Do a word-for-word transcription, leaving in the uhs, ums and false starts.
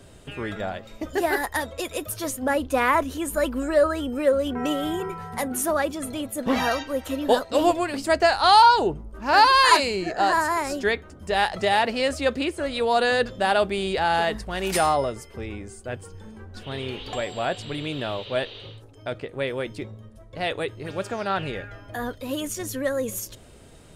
Free guy. Yeah, um, it, it's just my dad. He's like really, really mean, and so I just need some help. Like, can you help oh, me? Oh, he's right there. Oh, hi. Uh, uh, hi. Strict da dad, here's your pizza that you ordered. That'll be uh, twenty dollars, please. That's twenty. Wait, what? What do you mean no? What? Okay, wait, wait. Do you... Hey, wait. What's going on here? Uh, he's just really. St